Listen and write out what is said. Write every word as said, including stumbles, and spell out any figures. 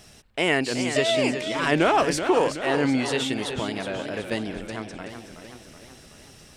And a musician. Yeah, I know. It's cool. And a musician who's playing at a, at a venue in town tonight.